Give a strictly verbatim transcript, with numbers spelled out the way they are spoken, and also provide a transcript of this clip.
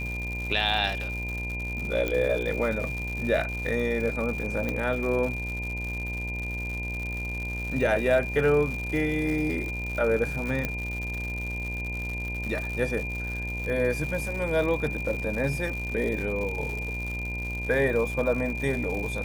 Claro. Dale, dale, bueno, ya, eh, déjame pensar en algo. Ya, ya creo que... A ver, déjame... Ya, ya sé. Eh, estoy pensando en algo que te pertenece, pero... Pero solamente lo usas